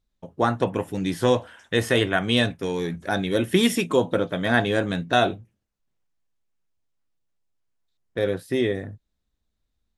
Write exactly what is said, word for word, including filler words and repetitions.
cuánto profundizó ese aislamiento a nivel físico, pero también a nivel mental. Pero sí, eh.